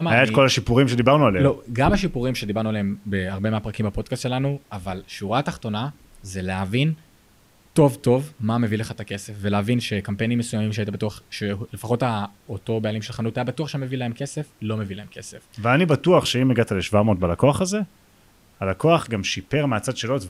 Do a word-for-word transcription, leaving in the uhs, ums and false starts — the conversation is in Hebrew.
היה את כל השיפורים שדיברנו עליהם. לא, גם השיפורים שדיברנו עליהם בהרבה מהפרקים בפודקאסט שלנו, אבל שורה התחתונה זה להבין טוב טוב מה מביא לך את הכסף, ולהבין שקמפיינים מסוימים שהיית בטוח, שלפחות אותו בעלים של חנות היה בטוח שמביא להם כסף, לא מביא להם כסף. ואני בטוח שאם הגעת ל-שבע מאות בלקוח הזה, הלקוח גם שיפר מהצד שלו,